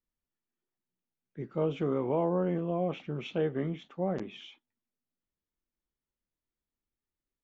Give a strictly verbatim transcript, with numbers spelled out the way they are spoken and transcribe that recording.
Because you have already lost your savings twice.